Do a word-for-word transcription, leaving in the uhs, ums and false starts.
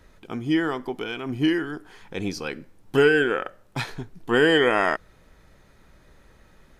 I'm here, Uncle Ben, I'm here. And he's like, Beta, Beta.